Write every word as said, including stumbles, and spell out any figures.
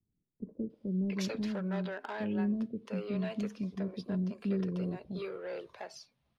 Except for Northern Ireland, the United Kingdom is not included in a EU rail pass.